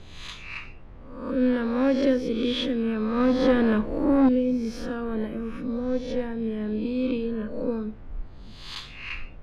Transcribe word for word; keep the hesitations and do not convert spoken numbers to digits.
Na moja zidisha mia moja na kumi ni sawa na elfu moja mia mbili na kumi.